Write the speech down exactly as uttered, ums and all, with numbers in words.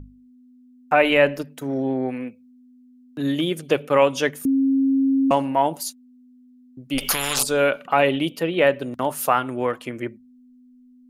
I had to leave the project for some months because uh, I literally had no fun working with.